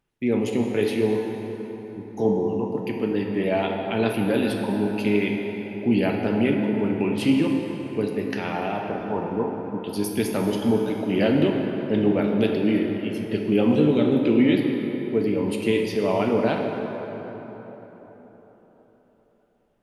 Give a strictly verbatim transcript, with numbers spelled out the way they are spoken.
digamos que a un precio cómodo, ¿no? Porque pues la idea a la final es como que cuidar también como el bolsillo pues de cada persona, ¿no? Entonces te estamos como que cuidando el lugar donde tú vives. Y si te cuidamos el lugar donde tú vives, pues digamos que se va a valorar